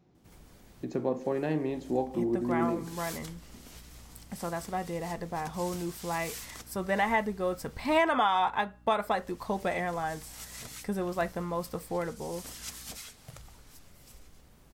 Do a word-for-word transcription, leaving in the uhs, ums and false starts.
It's about forty-nine minutes walk to hit the ground running. So that's what I did. I had to buy a whole new flight. So then I had to go to Panama. I bought a flight through Copa Airlines because it was like the most affordable.